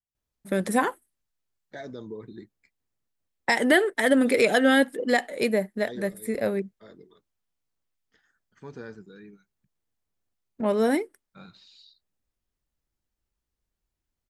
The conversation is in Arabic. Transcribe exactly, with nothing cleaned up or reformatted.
ألفين وتسعة. اقدم بقول لك. اقدم اقدم من كده إيه؟ قبل ما أنا- لا ايه ده، لا ده ايوه ايوه، كتير قوي. اقدم أقدم. ألفين وثلاثة تقريبا. والله. بس